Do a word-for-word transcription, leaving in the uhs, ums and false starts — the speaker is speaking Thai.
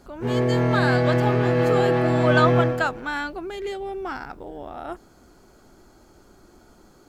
ก็ไม่ได้หมาก็ถ้ามันช่วยกูแล้วมันกลับมาก็ไม่เรียกว่าหมาปะวะ